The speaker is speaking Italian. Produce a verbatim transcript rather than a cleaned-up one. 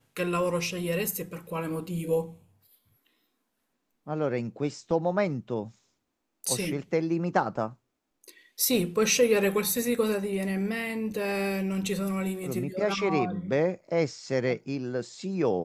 Che lavoro sceglieresti e per quale motivo? Allora, in questo momento ho Sì, scelta illimitata. sì, puoi scegliere qualsiasi cosa ti viene in mente, non ci sono Allora, limiti mi di orari. piacerebbe essere il C E O